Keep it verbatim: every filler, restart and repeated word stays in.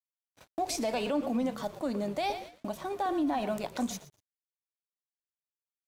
혹시 내가 이런 고민을 갖고 있는데 뭔가 상담이나 이런 게 약간 주,